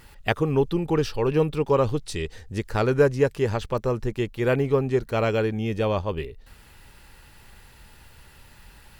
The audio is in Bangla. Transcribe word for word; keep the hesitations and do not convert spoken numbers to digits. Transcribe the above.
এখন নতুন করে ষড়যন্ত্র করা হচ্ছে যে খালেদা জিয়াকে হাসপাতাল থেকে কেরানীগঞ্জের কারাগারে নিয়ে যাওয়া হবে